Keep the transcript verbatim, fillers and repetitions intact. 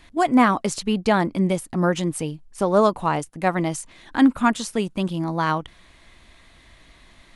"What now is to be done in this emergency?" soliloquized the governess, unconsciously thinking aloud.